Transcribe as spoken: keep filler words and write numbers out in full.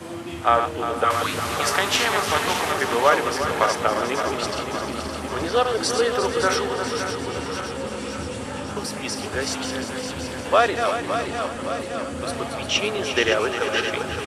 А оттуда домой нескончаемым потоком прибывали высокопоставленные гости. Внезапно к Слейтеру подошел в списке гостей. Парень, парень, парень, парень, из-под печенья с дырявой крышей.